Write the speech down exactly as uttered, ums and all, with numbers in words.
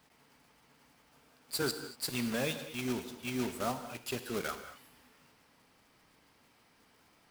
Ttaznen imay i Yuba akka tura.